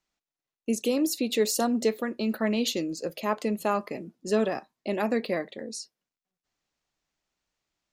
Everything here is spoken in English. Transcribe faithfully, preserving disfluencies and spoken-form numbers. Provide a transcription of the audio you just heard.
These games feature some different incarnations of Captain Falcon, Zota, and other characters.